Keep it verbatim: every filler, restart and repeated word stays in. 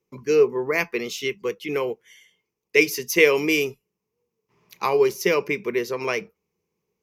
good with rapping and shit, but you know, they used to tell me, I always tell people this, I'm like,